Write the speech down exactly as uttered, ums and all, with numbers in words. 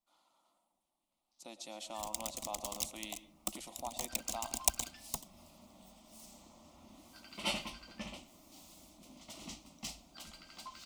再加上乱七八糟的，所以就是花销有点大。